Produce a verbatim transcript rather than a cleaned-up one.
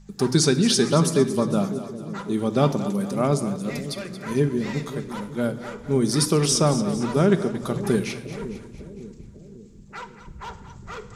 то ты садишься, и там стоит вода. И вода там бывает разная, да, там типа Эвиан, ну какая-то дорогая. Ну и здесь то же самое, ему дали как бы кортеж.